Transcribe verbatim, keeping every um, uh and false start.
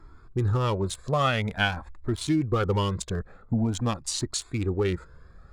Minhar was flying aft, pursued by the monster, who was not six feet away from him.